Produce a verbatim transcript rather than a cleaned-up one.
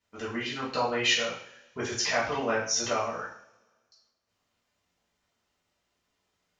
the region of Dalmatia, with its capital at Zadar.